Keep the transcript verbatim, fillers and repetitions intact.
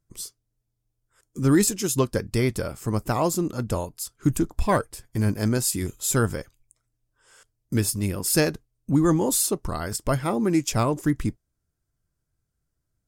The researchers looked at data from one thousand adults who took part in an M S U survey. Miz Neal said, "We were most surprised by how many child-free people